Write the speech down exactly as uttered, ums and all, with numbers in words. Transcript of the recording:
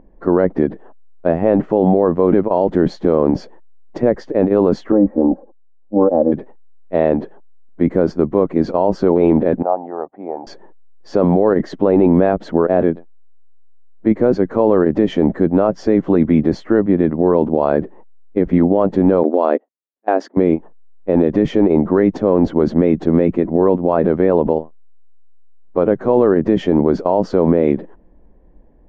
corrected, a handful more votive altar stones, text and illustrations, were added, and, because the book is also aimed at non-Europeans, some more explaining maps were added. Because a color edition could not safely be distributed worldwide, if you want to know why, ask me, an edition in gray tones was made to make it worldwide available. But a color edition was also made.